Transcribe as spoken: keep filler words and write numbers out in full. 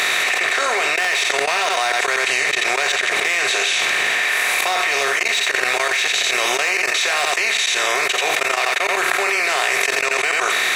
The Kirwan National Wildlife Refuge in western Kansas. Popular eastern marshes in the late and southeast zones open October twenty-ninth and November